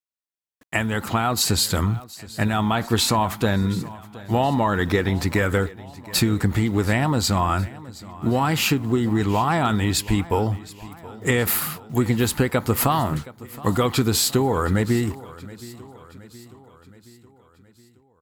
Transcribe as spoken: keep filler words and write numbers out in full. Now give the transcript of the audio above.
and their cloud system, and now Microsoft and Walmart are getting together to compete with Amazon. Why should we rely on these people if we can just pick up the phone or go to the store and maybe